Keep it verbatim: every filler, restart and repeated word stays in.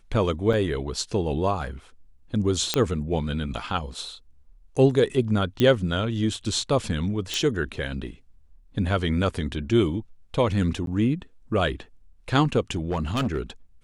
Pelagueya was still alive and was servant woman in the house. Olga Ignatyevna used to stuff him with sugar candy, and having nothing to do, taught him to read, write, count up to one hundred,